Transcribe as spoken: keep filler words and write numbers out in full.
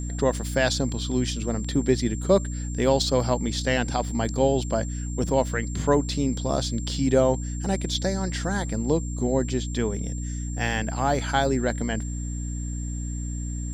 Draw for fast, simple solutions when I'm too busy to cook. They also help me stay on top of my goals by with offering Protein Plus and Keto, and I can stay on track and look gorgeous doing it. And I highly recommend